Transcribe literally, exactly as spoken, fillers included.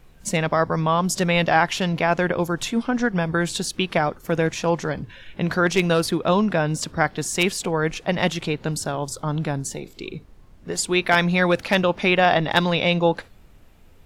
Santa Barbara Moms Demand Action gathered over two hundred members to speak out for their children, encouraging those who own guns to practice safe storage and educate themselves on gun safety. This week I'm here with Kendall Peta and Emily Engel.